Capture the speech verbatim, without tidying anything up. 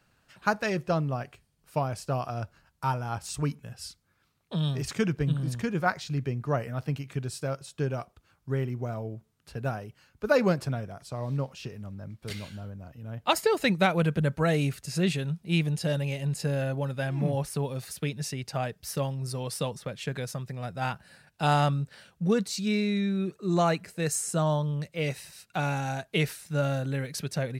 Had they have done like Firestarter a la Sweetness, mm. it could have been. Mm. It could have actually been great, and I think it could have st- stood up really well today. But they weren't to know that, so I'm not shitting on them for not knowing that. You know, I still think that would have been a brave decision, even turning it into one of their mm. more sort of sweetnessy type songs or Salt, Sweat, Sugar, something like that. Um, would you like this song if uh, if the lyrics were totally